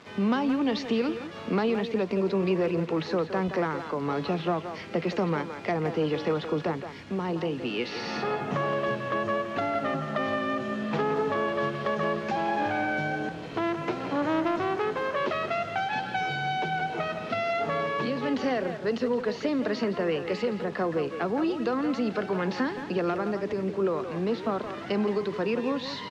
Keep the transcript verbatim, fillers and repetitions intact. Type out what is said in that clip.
Mai un estil, mai un estil ha tingut un líder impulsor tan clar com el jazz rock d'aquest home que ara mateix esteu escoltant, Miles Davis. I és ben cert, ben segur que sempre senta bé, que sempre cau bé. Avui, doncs, i per començar, i en la banda que té un color més fort, hem volgut oferir-vos